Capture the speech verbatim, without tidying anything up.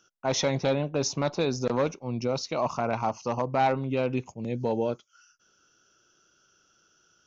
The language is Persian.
قشنگترین قسمت ازدواج اونجاست که آخر هفته ها برمیگردی خونه بابات